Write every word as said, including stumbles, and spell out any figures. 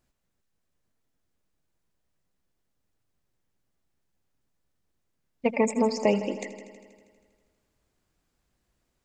ya que es los David.